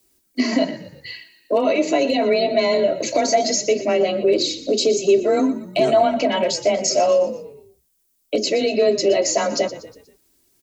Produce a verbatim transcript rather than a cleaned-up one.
Well, if I get really mad, of course, I just speak my language, which is Hebrew, and yeah. no one can understand. So it's really good to like sometimes